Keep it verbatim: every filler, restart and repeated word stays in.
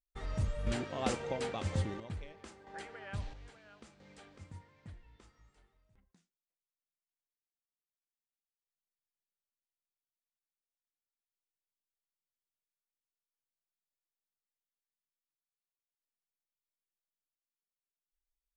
You all come back soon, okay?